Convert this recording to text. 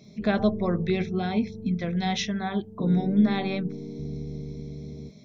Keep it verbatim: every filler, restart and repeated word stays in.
por BirdLife International como un área